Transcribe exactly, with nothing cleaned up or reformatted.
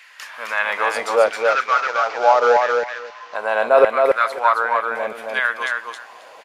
And then it goes into that water, water, and then another, another, that's water, water, and then there, there it goes.